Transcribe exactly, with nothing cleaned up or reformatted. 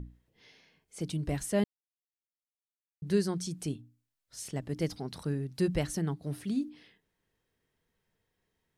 C'est une personne, deux entités. Cela peut être entre deux personnes en conflit,